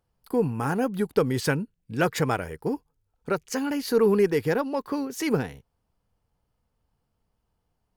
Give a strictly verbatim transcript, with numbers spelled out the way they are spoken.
को मानवयुक्त मिसन लक्ष्यमा रहेको र चाँडै सुरु हुने देखेर म खुसी भएँ।